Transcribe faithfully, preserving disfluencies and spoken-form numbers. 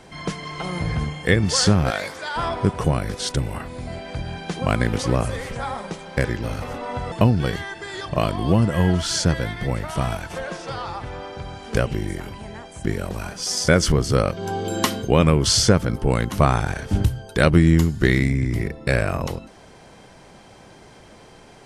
Inside the Quiet Storm. My name is Love, Eddie Love, only on one oh seven point five W B L S. That's what's up. one oh seven point five W B L S.